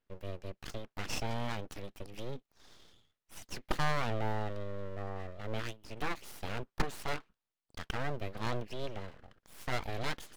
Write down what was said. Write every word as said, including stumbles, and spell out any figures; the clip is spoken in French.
des, des prix pas chers, une qualité de vie. Si tu prends l'Amérique du Nord, c'est un peu ça. Il y a quand même de grandes villes, ça et là,